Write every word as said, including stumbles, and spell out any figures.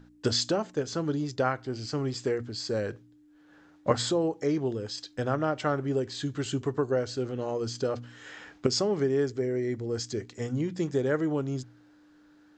the stuff that some of these doctors and some of these therapists said are so ableist. And I'm not trying to be like super, super progressive and all this stuff, but some of it is very ableistic. And you think that everyone needs,